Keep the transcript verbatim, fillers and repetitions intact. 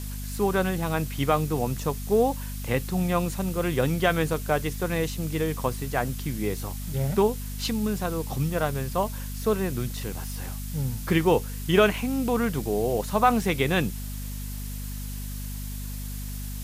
소련을 향한 비방도 멈췄고 대통령 선거를 연기하면서까지 소련의 심기를 거스르지 않기 위해서 예. 또 신문사도 검열하면서 소련의 눈치를 봤어요. 음. 그리고 이런 행보를 두고 서방 세계는